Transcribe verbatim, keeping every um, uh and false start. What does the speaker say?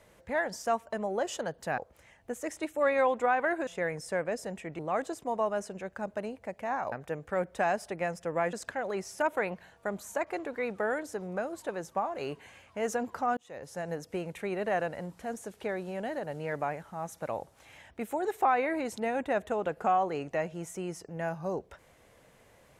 Parents self-immolation attempt. The sixty-four-year-old driver who's sharing service introduced the largest mobile messenger company, Kakao, in protest against a rider who is currently suffering from second-degree burns in most of his body. He is unconscious and is being treated at an intensive care unit at a nearby hospital. Before the fire, he's known to have told a colleague that he sees no hope.